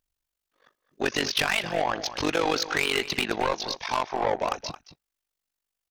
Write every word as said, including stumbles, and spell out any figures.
With his giant horns, Pluto was created to be the world's most powerful robot.